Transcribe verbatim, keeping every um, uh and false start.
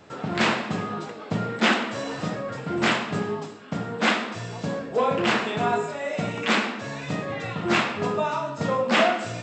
What can I say about your